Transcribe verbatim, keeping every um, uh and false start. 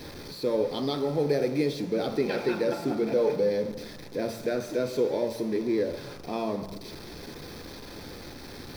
So I'm not gonna hold that against you, but I think I think that's super dope, man. That's that's that's so awesome to hear. Um,